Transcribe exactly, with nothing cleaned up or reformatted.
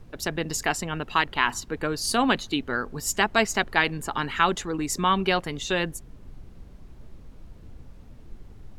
I've been discussing on the podcast, but goes so much deeper with step-by-step guidance on how to release mom guilt and shoulds,